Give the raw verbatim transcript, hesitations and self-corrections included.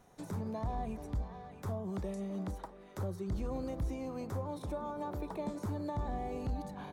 Tonight, hold hands, cause in unity we grow strong, Africans unite.